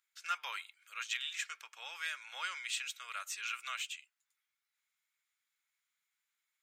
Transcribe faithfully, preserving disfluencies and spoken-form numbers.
Z naboi rozdzieliliśmy po połowie moją miesięczną rację żywności.